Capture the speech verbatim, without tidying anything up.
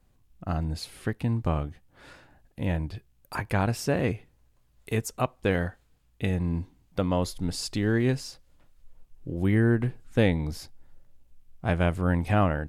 on this freaking bug. And I gotta say, it's up there in the most mysterious, weird things I've ever encountered.